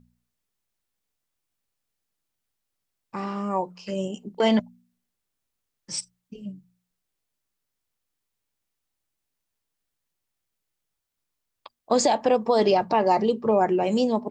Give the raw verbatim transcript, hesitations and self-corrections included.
Ah, ok. Bueno, sí. O sea, pero podría pagarlo y probarlo ahí mismo.